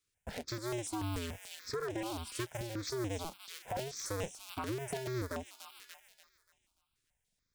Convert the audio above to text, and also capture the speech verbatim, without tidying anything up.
はちじゅうさんねん、ソロでいっさくめのシングル、美味しそう、アンザワード。